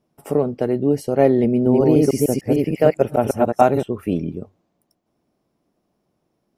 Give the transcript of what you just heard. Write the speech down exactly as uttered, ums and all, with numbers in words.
Affronta le due sorelle minori e si sacrifica per far scappare suo figlio.